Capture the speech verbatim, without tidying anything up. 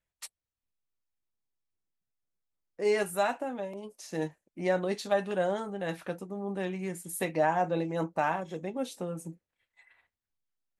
Exatamente. E a noite vai durando, né? Fica todo mundo ali sossegado, alimentado, é bem gostoso.